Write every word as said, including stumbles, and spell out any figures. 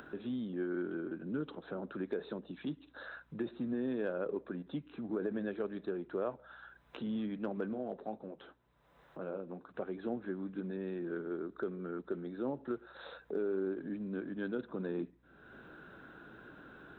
avis euh, neutre, enfin en tous les cas scientifique, destiné à, aux politiques ou à l'aménageur du territoire, qui normalement en prend compte. Voilà, donc par exemple, je vais vous donner euh, comme, comme exemple euh, une, une note qu'on a